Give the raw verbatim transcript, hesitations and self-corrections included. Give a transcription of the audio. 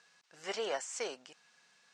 vresig,